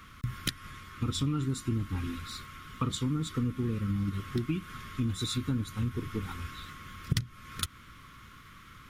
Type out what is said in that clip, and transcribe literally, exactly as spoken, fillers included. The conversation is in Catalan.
Persones destinatàries: persones que no toleren el decúbit i necessiten estar incorporades.